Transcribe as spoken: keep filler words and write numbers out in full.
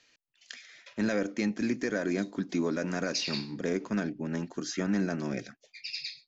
En la vertiente literaria cultivó la narración breve con alguna incursión en la novela.